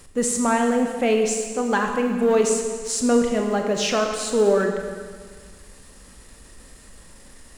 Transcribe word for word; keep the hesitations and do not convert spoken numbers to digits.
The smiling face, the laughing voice smote him like a sharp sword.